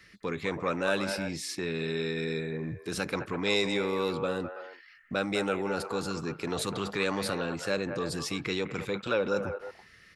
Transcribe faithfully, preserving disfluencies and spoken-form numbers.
por ejemplo, análisis, eh, te sacan promedios, van, van viendo algunas cosas de que nosotros queríamos analizar, entonces sí, cayó perfecto, la verdad.